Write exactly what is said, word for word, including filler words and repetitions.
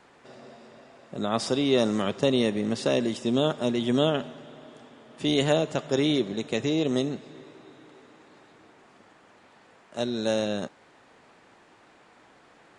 العصرية المعتنية بمسائل الاجتماع الإجماع فيها تقريب لكثير من